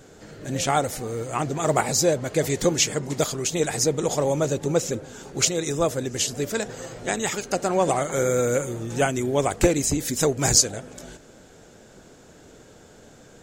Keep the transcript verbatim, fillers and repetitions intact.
مانيش عارف، عندهم أربع أحزاب ما كافيتهمش يحبوا يدخلوا شنو الأحزاب الأخرى وماذا تمثل وشنو الإضافة اللي باش تضيف لها. يعني حقيقة وضع يعني وضع كارثي في ثوب مهزلة.